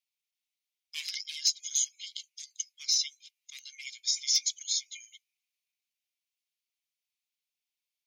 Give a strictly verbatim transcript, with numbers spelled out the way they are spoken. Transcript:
Maar ten eerste verzoek ik de toepassing van de medebeslissingsprocedure.